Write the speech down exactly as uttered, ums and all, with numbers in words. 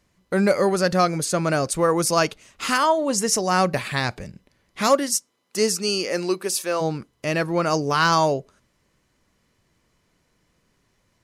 Or, no, or was I talking with someone else? Where it was like, how was this allowed to happen? How does Disney and Lucasfilm and everyone allow